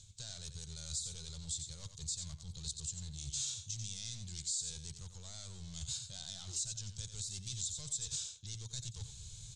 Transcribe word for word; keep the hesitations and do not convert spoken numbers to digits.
per la storia della musica rock. Pensiamo appunto all'esplosione di Jimi Hendrix, dei Procolarum, eh, al sergeant Pepper's dei Beatles, forse li hai evocati poco